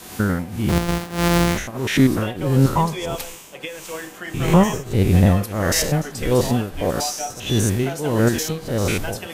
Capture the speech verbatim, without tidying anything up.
Currently troubleshooter in office. All ignorant are still in the course, which is visual or detailable.